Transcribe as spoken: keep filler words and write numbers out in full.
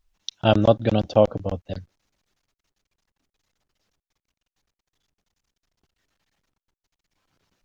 I'm not gonna talk about them.